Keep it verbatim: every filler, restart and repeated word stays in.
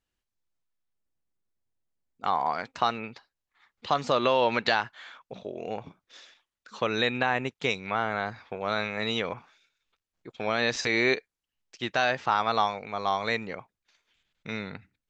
อ๋อท่อนท่อนโซโล่มันจะโอ้โหคนเล่นได้นี่เก่งมากนะผมกำลังอันนี้อยู่ผมกำลังจะซื้อกีตาร์ไฟฟ้ามาลองมาลองเล่นอยู่อืม